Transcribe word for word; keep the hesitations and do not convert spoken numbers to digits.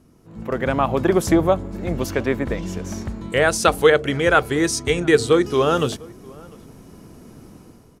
Programa Rodrigo Silva, em busca de evidências. Essa foi a primeira vez em dezoito anos